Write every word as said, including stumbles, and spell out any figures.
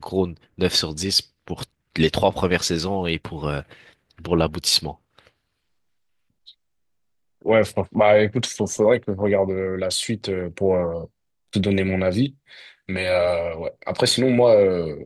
gros neuf sur dix pour les trois premières saisons et pour, euh, pour l'aboutissement. Ouais, fran- bah écoute, faut, faudrait que je regarde euh, la suite euh, pour euh, te donner mon avis. Mais euh, ouais. Après, sinon, moi, euh,